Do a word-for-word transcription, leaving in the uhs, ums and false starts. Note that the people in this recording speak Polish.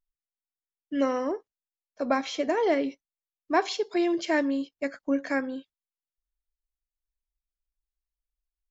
No, to baw się dalej, baw się pojęciami, jak kulkami.